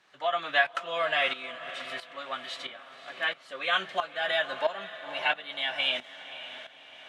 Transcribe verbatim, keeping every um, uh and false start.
the bottom of our chlorinator unit, which is this blue one just here. Okay, so we unplug that out of the bottom and we have it in our hand.